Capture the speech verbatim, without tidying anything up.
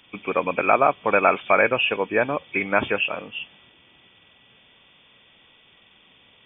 Escultura modelada por el alfarero segoviano Ignacio Sanz.